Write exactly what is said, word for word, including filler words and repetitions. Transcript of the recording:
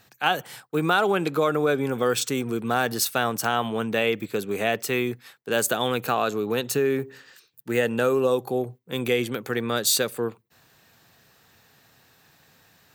I we might have went to Gardner-Webb University. We might have just found time one day because we had to, but that's the only college we went to. We had no local engagement pretty much except for